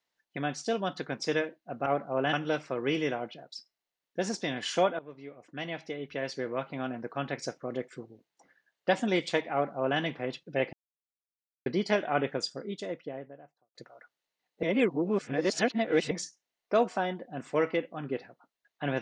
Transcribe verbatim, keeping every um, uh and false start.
You might still want to consider about our bundler for really large apps. This has been a short overview of many of the A P Is we're working on in the context of Project Fugu. Definitely check out our landing page where you can see detailed articles for each A P I that I've talked about. If you remove this certain things, go find and fork it on GitHub. And with